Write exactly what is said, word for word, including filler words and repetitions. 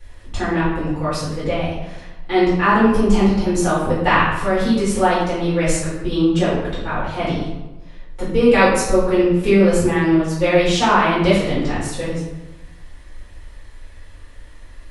turn up in the course of the day, and Adam contented himself with that, for he disliked any risk of being joked about Hetty. The big, outspoken, fearless man was very shy and diffident as to his